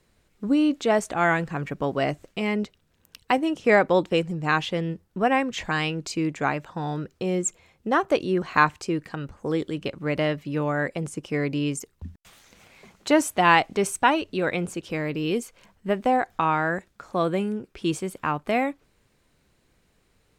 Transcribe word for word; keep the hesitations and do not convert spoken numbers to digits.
we just are uncomfortable with. And I think here at Bold Faith and Fashion, what I'm trying to drive home is not that you have to completely get rid of your insecurities, just that despite your insecurities, that there are clothing pieces out there